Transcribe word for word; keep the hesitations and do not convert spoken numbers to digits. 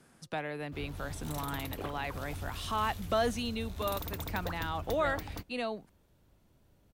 It's better than being first in line at the library for a hot, buzzy new book that's coming out. Or, you know,